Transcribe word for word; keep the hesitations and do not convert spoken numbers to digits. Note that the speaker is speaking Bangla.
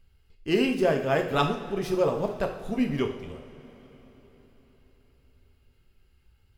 এই জায়গায় গ্রাহক পরিষেবার অভাবটা খুবই বিরক্তিকর।